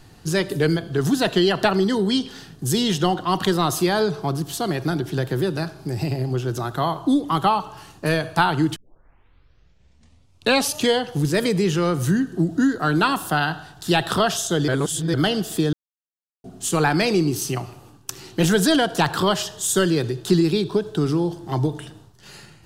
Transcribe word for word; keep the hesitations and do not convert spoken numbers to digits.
de, de vous accueillir parmi nous, oui, dis-je donc en présentiel, on dit plus ça maintenant depuis la COVID, hein? Mais moi je le dis encore, ou encore euh, par YouTube. Est-ce que vous avez déjà vu ou eu un enfant qui accroche sur le même fil, sur la même émission? Mais je veux dire là, qui accroche solide, qui les réécoute toujours en boucle.